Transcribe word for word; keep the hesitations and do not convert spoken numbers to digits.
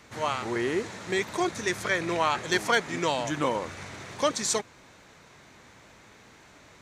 Noirs. Oui. Mais quand les frères noirs, les frères du Nord, du Nord, quand ils sont